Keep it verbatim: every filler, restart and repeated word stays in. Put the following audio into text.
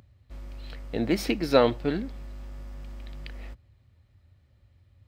In this example,